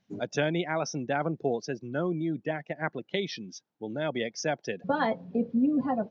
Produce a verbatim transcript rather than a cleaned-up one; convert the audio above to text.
Attorney Alison Davenport says no new DACA applications will now be accepted. But if you had a